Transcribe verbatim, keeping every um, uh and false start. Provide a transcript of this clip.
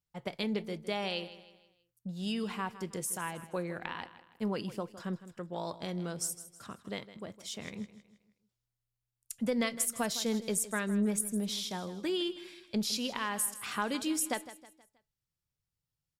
at the end of the day, you have to decide where you're at and what you feel comfortable and most confident with sharing. The next question is from Miss Michelle Lee, and she asked, how did you step